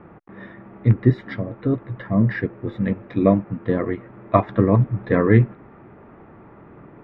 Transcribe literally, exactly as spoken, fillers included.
In this charter the township was named Londonderry, after Londonderry.